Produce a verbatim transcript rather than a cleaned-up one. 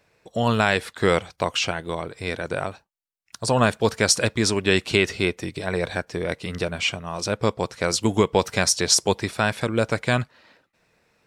OnLive kör tagsággal éred el. Az OnLive Podcast epizódjai két hétig elérhetőek ingyenesen az Apple Podcast, Google Podcast és Spotify felületeken,